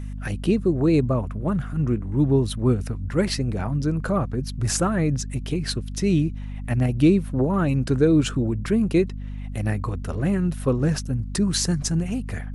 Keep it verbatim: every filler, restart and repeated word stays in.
I gave away about one hundred rubles worth of dressing gowns and carpets, besides a case of tea, and I gave wine to those who would drink it, and I got the land for less than two cents an acre.